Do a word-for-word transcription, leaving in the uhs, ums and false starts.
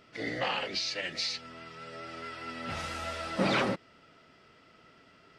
Nonsense.